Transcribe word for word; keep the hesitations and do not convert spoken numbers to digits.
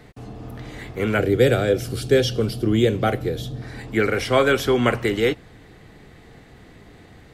En la ribera, els fusters construïen barques i el ressò del seu martellej